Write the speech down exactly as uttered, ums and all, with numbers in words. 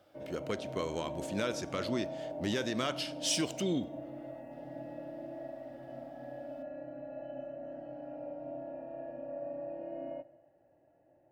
Puis après, tu peux avoir un beau final, c'est pas joué. Mais il y a des matchs, surtout...